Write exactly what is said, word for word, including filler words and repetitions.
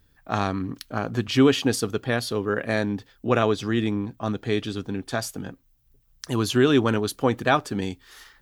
um, uh, the Jewishness of the Passover and what I was reading on the pages of the New Testament. It was really when it was pointed out to me